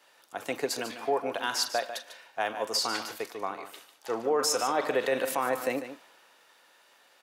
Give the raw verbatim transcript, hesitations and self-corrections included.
I think it's an important aspect um, of the scientific life. The rewards that I could identify, I think,